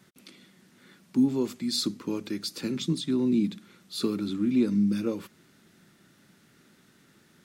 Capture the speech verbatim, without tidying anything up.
Both of these support the extensions you'll need, so it is really a matter of